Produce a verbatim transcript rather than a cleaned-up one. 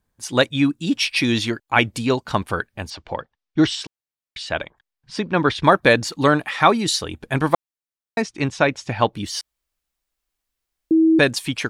let you each choose your ideal comfort and support, your sleep setting. Sleep Number smart beds learn how you sleep and provide insights to help you sleep. Beds feature